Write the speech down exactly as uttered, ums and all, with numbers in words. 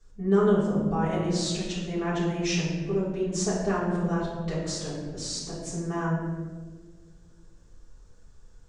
None of them, by any stretch of the imagination, would have been set down for that Dexter, the Stetson man.